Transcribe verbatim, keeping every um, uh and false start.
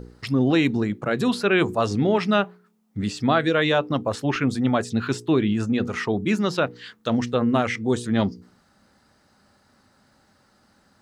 лейблы и продюсеры, возможно, весьма вероятно, послушаем занимательных историй из недр шоу-бизнеса, потому что наш гость в нем